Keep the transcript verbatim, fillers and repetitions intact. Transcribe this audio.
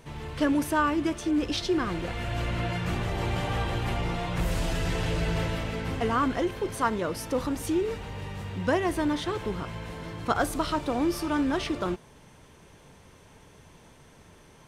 كمساعدة اجتماعية. العام ألف وتسعمائة وستة وخمسين برز نشاطها فأصبحت عنصراً نشطاً